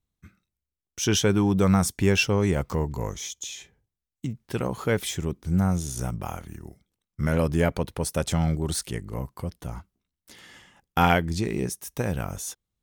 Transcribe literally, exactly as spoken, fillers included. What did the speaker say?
Przyszedł do nas pieszo jako gość i trochę wśród nas zabawił. Melodia pod postacią górskiego kota. A gdzie jest teraz?